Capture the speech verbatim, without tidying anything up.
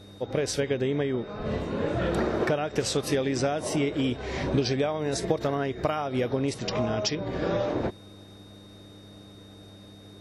Pre svega da imaju karakter socijalizacije i doživljavanja sporta na onaj pravi agonistički način.